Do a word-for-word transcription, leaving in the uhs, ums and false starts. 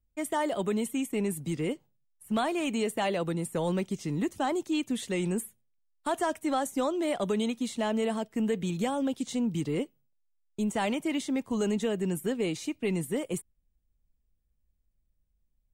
D S L abonesiyseniz biri, Smiley D S L abonesi olmak için lütfen ikiyi tuşlayınız. Hat aktivasyon ve abonelik işlemleri hakkında bilgi almak için biri, İnternet erişimi kullanıcı adınızı ve şifrenizi